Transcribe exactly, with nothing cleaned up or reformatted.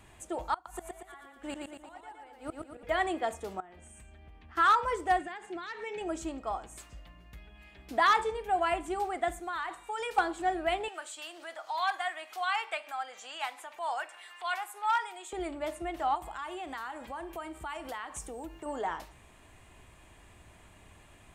to upsell and increase order value to returning customers. How much does a smart vending machine cost? Darjeeling provides you with a smart, fully functional vending machine with all the required technology and support for a small initial investment of I N R one point five lakhs to two lakhs.